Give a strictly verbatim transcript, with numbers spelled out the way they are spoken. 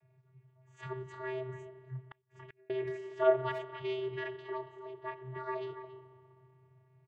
Sometimes I feel so much pain I can't sleep at night.